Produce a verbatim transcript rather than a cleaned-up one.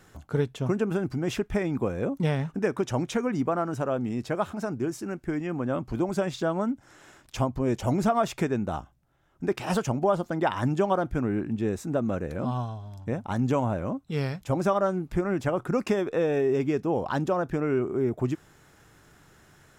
그랬죠. 그런 점에서는 분명히 실패인 거예요. 그런데 예. 그 정책을 위반하는 사람이 제가 항상 늘 쓰는 표현이 뭐냐면 부동산 시장은 정상화시켜야 된다. 근데 계속 정부가 썼던 게 안정화라는 표현을 이제 쓴단 말이에요. 아. 예? 안정화요. 예. 정상화라는 표현을 제가 그렇게 얘기해도 안정화라는 표현을 고집